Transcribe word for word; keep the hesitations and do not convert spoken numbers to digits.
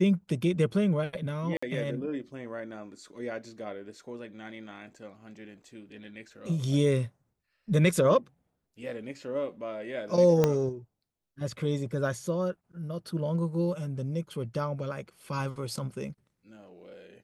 think the game they're playing right now. Yeah, yeah, and, they're literally playing right now. The score, yeah, I just got it. The score's like ninety-nine to one hundred two. Then the Knicks are up. Yeah, the Knicks are up. Yeah, the Knicks are up. But yeah. The oh, that's crazy because I saw it not too long ago, and the Knicks were down by like five or something. No way.